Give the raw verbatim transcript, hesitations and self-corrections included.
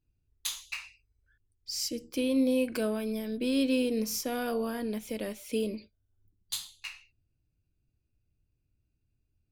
Sitini gawanya mbili ni sawa na thelathini.